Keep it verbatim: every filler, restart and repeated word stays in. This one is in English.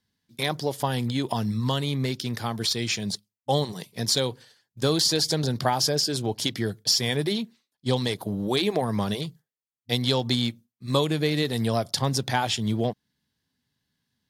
amplifying you on money-making conversations only. And so those systems and processes will keep your sanity. You'll make way more money and you'll be motivated and you'll have tons of passion. You won't